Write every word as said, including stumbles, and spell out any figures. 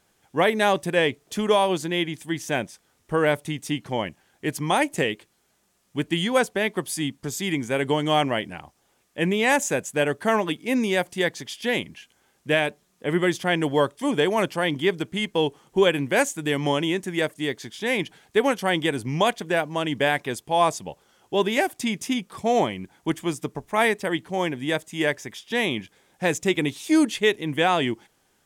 Right now, today, two dollars and eighty-three cents per F T T coin. It's my take, with the U S bankruptcy proceedings that are going on right now and the assets that are currently in the F T X exchange that everybody's trying to work through. They want to try and give the people who had invested their money into the F T X exchange, they want to try and get as much of that money back as possible. Well, the F T T coin, which was the proprietary coin of the F T X exchange, has taken a huge hit in value.